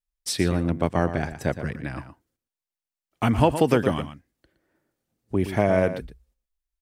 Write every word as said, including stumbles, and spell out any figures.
ceiling above our bathtub right now. I'm hopeful they're gone. We've had